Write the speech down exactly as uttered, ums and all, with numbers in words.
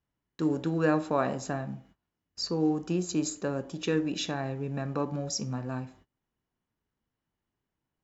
to do well for exam. So this is the teacher which I remember most in my life.